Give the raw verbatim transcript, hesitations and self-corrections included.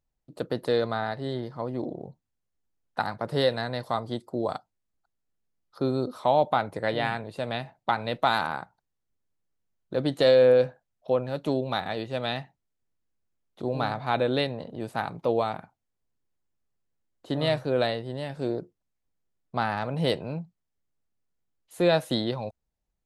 จะไปเจอมาที่เขาอยู่ต่างประเทศนะในความคิดกูอ่ะคือเขาปั่นจักรยานอยู่ใช่ไหมปั่นในป่าแล้วไปเจอคนเขาจูงหมาอยู่ใช่ไหมจูงหมาพาเดินเล่นเนี่ยอยู่สามตัวทีเนี้ยคืออะไรทีเนี้ยคือหมามันเห็นเสื้อสีของ